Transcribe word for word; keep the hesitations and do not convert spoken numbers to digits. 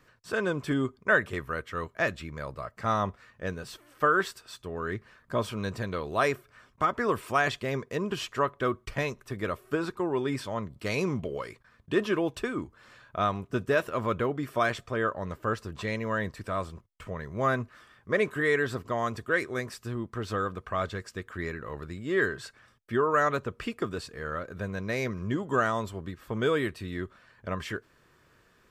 send them to nerdcaveretro at gmail dot com. And this first story comes from Nintendo Life. Popular Flash game Indestructo Tank to get a physical release on Game Boy. Digital too. Um, the death of Adobe Flash Player on the first of January in two thousand twenty-one. Many creators have gone to great lengths to preserve the projects they created over the years. If you're around at the peak of this era, then the name Newgrounds will be familiar to you, and I'm sure